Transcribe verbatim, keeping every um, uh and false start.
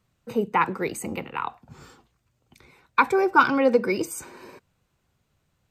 Take that grease and get it out. After we've gotten rid of the grease,